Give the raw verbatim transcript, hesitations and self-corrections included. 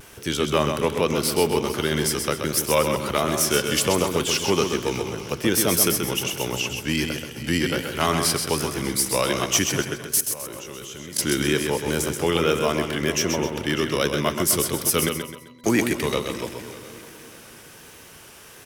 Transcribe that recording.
Ti že dan propadne, slobodno kreni sa takvim stvarima, hrani se i što onda hoćeš, ko da ti pomogne? Pa ti sam sebi možeš pomoći. Biraj, biraj, hrani se pozitivnim stvarima, čitaj stvari, čoveče, misli lijepo, ne znam, pogledaj vani, primjećuj malo prirodu, ajde makni se od tog crnog. Uvijek je toga bilo.